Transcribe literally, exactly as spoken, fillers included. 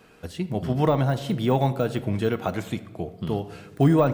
뭐 부부라면 한 십이억 원까지 공제를 받을 수 있고 또 보유한